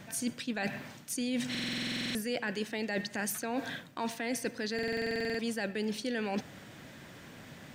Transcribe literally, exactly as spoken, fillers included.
privative à des fins d'habitation. Enfin, ce projet vise à bonifier le montant